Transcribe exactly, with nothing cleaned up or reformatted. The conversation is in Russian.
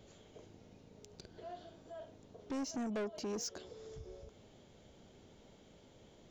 песня балтийск